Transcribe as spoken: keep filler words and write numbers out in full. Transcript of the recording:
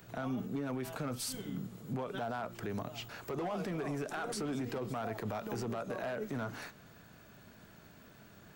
Um, you know, we've kind of worked that out pretty much. But the one thing that he's absolutely dogmatic about is about the air, you know,